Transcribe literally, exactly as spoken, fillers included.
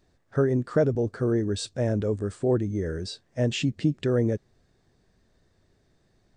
Her incredible career spanned over forty years, and she peaked during a